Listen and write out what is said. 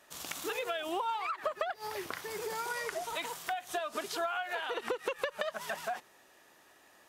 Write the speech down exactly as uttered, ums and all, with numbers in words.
Look at my wall! Expecto Patronum!